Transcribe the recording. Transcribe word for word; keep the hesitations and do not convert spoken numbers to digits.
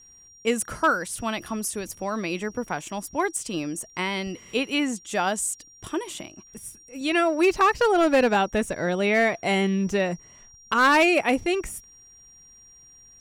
is cursed when it comes to its four major professional sports teams, and it is just punishing. You know, we talked a little bit about this earlier, and uh, I I think